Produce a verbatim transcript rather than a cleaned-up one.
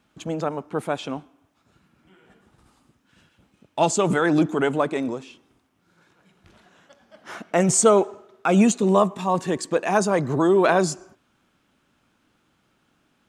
which means I'm a professional. Also very lucrative, like English. And so I used to love politics, but as I grew, as